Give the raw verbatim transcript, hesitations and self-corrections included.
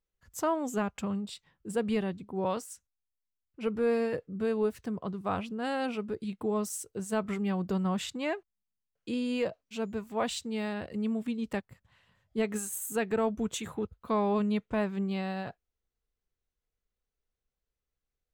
chcą zacząć zabierać głos, żeby były w tym odważne, żeby ich głos zabrzmiał donośnie i żeby właśnie nie mówili tak jak z zagrobu cichutko, niepewnie,